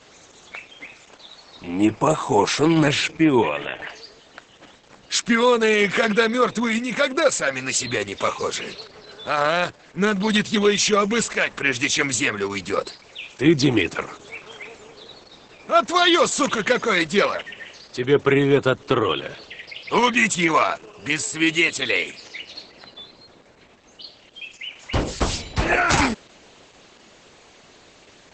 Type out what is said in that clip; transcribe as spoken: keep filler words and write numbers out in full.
Не похож он на шпиона. Шпионы, когда мертвые, никогда сами на себя не похожи. Ага, надо будет его еще обыскать, прежде чем в землю уйдет. Ты Димитр. А твое, сука, какое дело? Тебе привет от тролля. Убить его, без свидетелей.